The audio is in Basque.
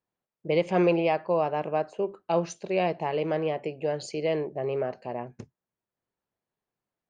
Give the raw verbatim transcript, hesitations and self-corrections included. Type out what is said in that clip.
Bere familiako adar batzuk Austria eta Alemaniatik joan ziren Danimarkara.